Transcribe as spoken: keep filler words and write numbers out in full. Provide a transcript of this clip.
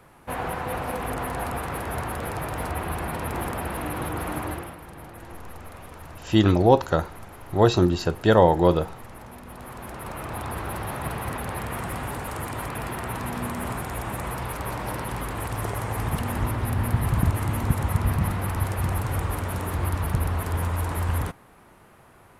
Фильм «Лодка» восемьдесят первого года.